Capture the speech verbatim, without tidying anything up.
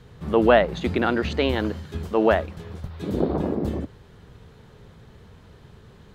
the way, so you can understand the way.